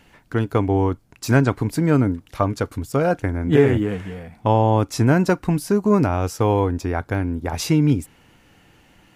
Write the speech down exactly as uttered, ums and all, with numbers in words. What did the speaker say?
그러니까 뭐 지난 작품 쓰면은 다음 작품 써야 되는데 예, 예, 예. 어, 지난 작품 쓰고 나서 이제 약간 야심이